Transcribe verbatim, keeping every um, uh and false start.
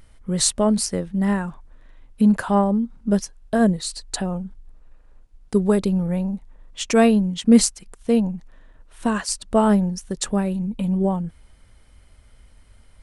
responsive now, in calm but earnest tone. The wedding ring, strange mystic thing, fast binds the twain in one.